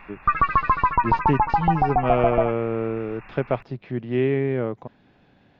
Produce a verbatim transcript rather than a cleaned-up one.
d'esthétisme euh, très particulier. euh,